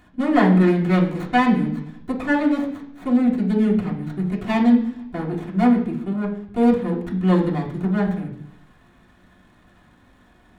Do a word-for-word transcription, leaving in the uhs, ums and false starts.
No longer in dread of the Spaniards, the colonists saluted the newcomers with the cannon by which a moment before they had hoped to blow them out of the water.